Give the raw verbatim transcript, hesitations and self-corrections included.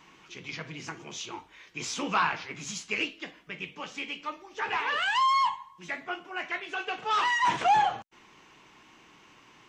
J'ai déjà vu des inconscients, des sauvages et des hystériques, mais des possédés comme vous jamais. Ah, vous êtes bonne pour la camisole de porc.